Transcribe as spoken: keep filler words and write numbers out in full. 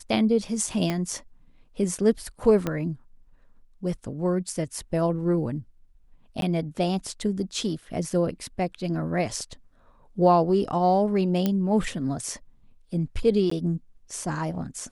extended his hands, his lips quivering with the words that spelled ruin, and advanced to the chief as though expecting arrest, while we all remained motionless in pitying silence.